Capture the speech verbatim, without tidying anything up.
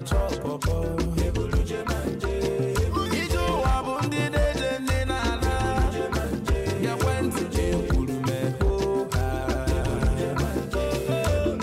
Chopopo, Ebuluje Manje, Ijo Wabundi de Nana, Ya went to jail, Kulume.